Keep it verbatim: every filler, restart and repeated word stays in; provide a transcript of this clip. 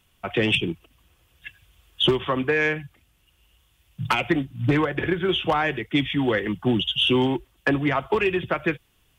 attention. So from there, I think they were the reasons why the curfew were imposed. So, and we had already started